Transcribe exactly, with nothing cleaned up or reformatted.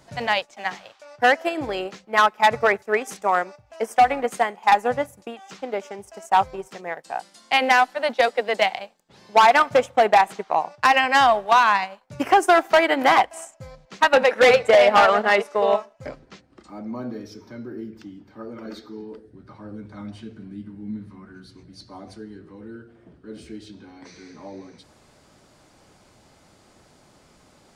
the night tonight. Hurricane Lee, now a Category three storm, is starting to send hazardous beach conditions to Southeast America. And now for the joke of the day. Why don't fish play basketball? I don't know. Why? Because they're afraid of nets. Have a, Have a great, great day, Heartland High School. On Monday, September eighteenth, Heartland High School with the Heartland Township and League of Women Voters will be sponsoring a voter registration drive during all lunch.